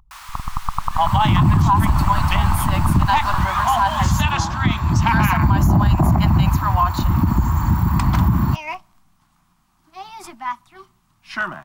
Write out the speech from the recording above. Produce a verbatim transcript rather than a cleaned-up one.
I'll buy it. Class of twenty twenty-six, and I go to Riverside High School. Set of strings. Here's some of my swings, and thanks for watching. Eric, may I use your bathroom? Sure, Matt.